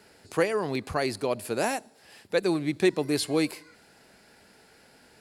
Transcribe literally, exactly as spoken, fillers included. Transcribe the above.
prayer, and we praise God for that. But there would be people this week